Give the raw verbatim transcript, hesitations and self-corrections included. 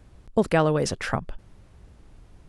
Well, Galloway's a Trump.